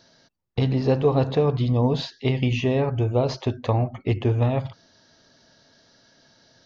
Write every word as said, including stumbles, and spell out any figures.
Et les adorateurs d'Innos érigèrent de vastes temples et devinrent